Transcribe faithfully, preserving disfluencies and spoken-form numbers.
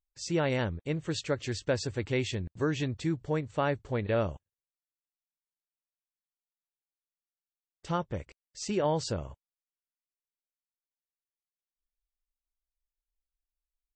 C I M Infrastructure Specification, version two point five point zero. Topic. See also